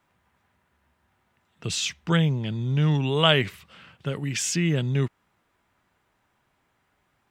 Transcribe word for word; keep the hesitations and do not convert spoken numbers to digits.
The spring and new life that we see in new